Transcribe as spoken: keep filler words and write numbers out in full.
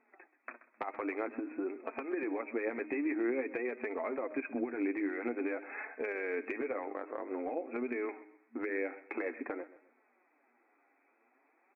bare for længere tid siden. Og sådan vil det jo også være med det, vi hører i dag. Jeg tænker, hold da op, det skuer der lidt i ørerne, det der. Øh, det vil der jo, altså om nogle år, så vil det jo være klassikerne.